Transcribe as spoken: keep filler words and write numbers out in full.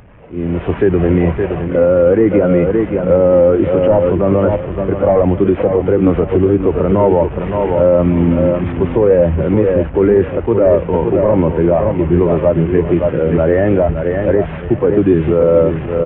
In sosedovimi eh, regijami. Eh, istočasno danes pripravljamo tudi vse potrebno za celovito prenovo eh, sposoje mestnih koles, tako da ogromno tega je bilo v zadnjih letih narejenega, res skupaj tudi z